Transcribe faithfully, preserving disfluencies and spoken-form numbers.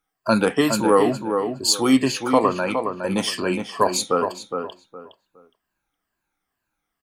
Under his Under rule, his rule, the Swedish, Swedish colony, colony initially, initially prospered. prospered.